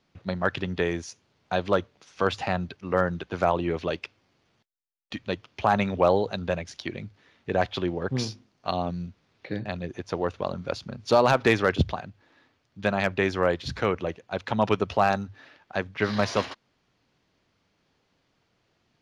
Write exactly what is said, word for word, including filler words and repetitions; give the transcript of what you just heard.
my marketing days, I've like firsthand learned the value of like do, like planning well and then executing. It actually works. Mm. Um, okay. And it, it's a worthwhile investment. So I'll have days where I just plan. Then I have days where I just code. Like I've come up with a plan. I've driven myself